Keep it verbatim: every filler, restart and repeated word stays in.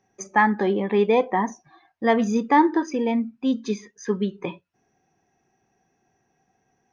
Estantoj ridetas, la vizitanto silentiĝis subite.